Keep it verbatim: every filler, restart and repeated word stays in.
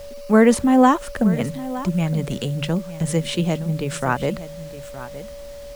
Where does my laugh come in? Demanded the angel, as if she had been defrauded.